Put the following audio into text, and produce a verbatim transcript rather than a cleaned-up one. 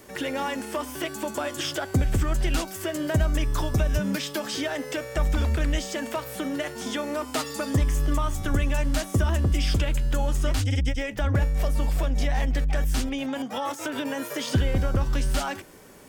Klinge einfach sick, wobei die Stadt mit Fruity Loops in einer Mikrowelle mischt. Doch hier ein Clip, dafür bin ich einfach zu nett. Junger Fuck, beim nächsten Mastering ein Messer in die Steckdose. Jeder Rap-Versuch von dir endet als Meme in Bronze. Du nennst dich Rede, doch ich sag